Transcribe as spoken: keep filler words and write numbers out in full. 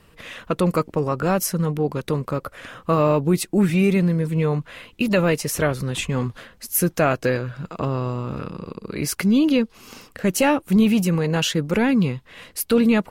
о том, как полагаться на Бога, о том, как э, быть уверенными в Нем. И давайте сразу начнем с цитаты э, из книги. «Хотя в невидимой нашей брани столь необходимо